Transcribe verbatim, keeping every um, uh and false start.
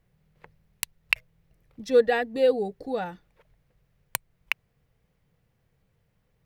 Dzodagbe wòkua?